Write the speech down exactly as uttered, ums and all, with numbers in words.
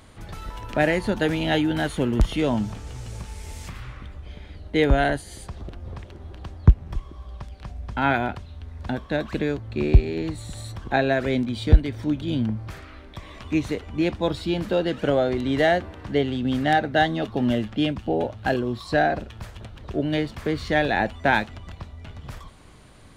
Para eso también hay una solución. Te vas a acá, creo que es a la bendición de Fujin. Dice diez por ciento de probabilidad de eliminar daño con el tiempo al usar un Special Attack.